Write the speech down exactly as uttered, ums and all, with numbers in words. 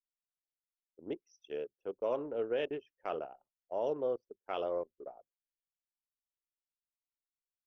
The mixture took on a reddish color, almost the color of blood.